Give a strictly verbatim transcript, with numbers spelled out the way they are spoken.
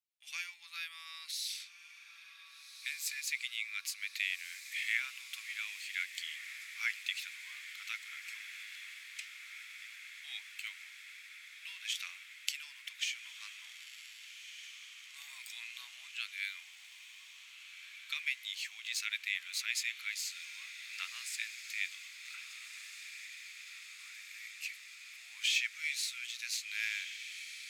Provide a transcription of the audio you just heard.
おはようございます。編成責任が詰めている部屋の扉を開き、入ってきたのは片倉京子。おう、京子。どうでした？昨日の特集の反応。まあ、こんなもんじゃねえの。画面に表示されている再生回数はななせん程度だった。結構渋い数字ですね。